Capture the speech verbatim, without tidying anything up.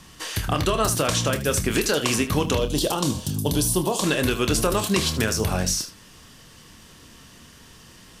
Am Donnerstag steigt das Gewitterrisiko deutlich an und bis zum Wochenende wird es dann noch nicht mehr so heiß.